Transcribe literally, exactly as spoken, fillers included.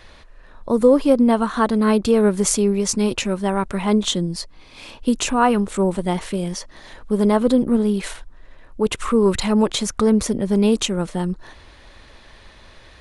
Although he had never had an idea of the serious nature of their apprehensions, he triumphed over their fears with an evident relief, which proved how much his glimpse into the nature of them